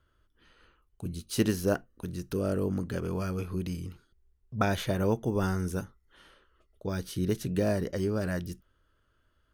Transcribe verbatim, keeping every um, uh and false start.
kugikiriza kugitwara ahu omugabe waabo ehuriire. Basharaho kubanza kwakira ekigaari ahi baragitwara.